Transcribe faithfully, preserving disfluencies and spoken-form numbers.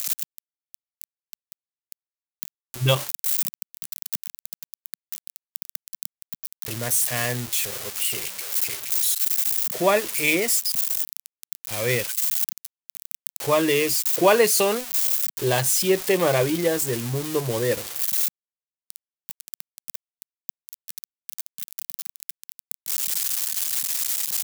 No. El más ancho. Ok, ok. ¿Cuál es? A ver. ¿Cuál es? ¿Cuáles son las siete maravillas del mundo moderno?